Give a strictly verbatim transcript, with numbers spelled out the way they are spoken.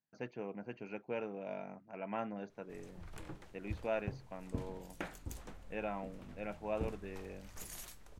has hecho, me has hecho recuerdo a, a la mano esta de, de Luis Suárez cuando era un era jugador de,